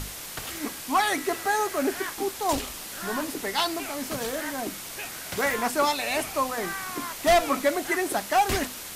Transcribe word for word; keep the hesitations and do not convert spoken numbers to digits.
Güey, ¿qué pedo con este puto? No me andes pegando, cabeza de verga. Güey, no se vale esto, güey. ¿Qué? ¿Por qué me quieren sacar, güey?